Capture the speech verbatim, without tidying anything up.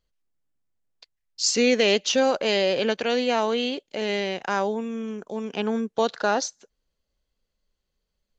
Sí, de hecho, eh, el otro día oí eh, a un, un- en un podcast